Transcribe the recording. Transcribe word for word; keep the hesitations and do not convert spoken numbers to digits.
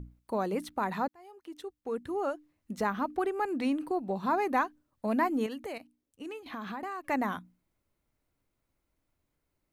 College ᱯᱟᱲᱦᱟᱣ ᱛᱟᱭᱚᱢ ᱠᱤᱪᱷᱩ ᱯᱟᱹᱴᱷᱩᱣᱟᱹ ᱡᱟᱦᱟᱸ ᱯᱚᱨᱤᱢᱟᱱ ᱨᱤᱱ ᱠᱚ ᱵᱚᱦᱟᱣ ᱮᱫᱟ ᱚᱱᱟ ᱧᱮᱞᱛᱮ ᱤᱧᱤᱧ ᱦᱟᱦᱟᱲᱟ ᱟᱠᱟᱱᱟ ᱾